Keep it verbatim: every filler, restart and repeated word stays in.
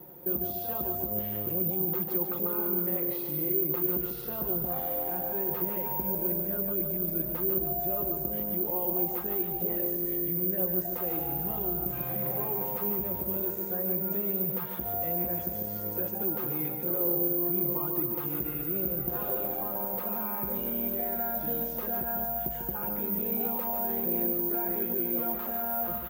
will show. When you reach your climax, shit will show. After that, you would never use a dildo. You always say yes, you never say no. We both feeling for the same thing, and that's that's the way it go. We about to get it in. Body and I just out. I can be your audience, I can be your crowd.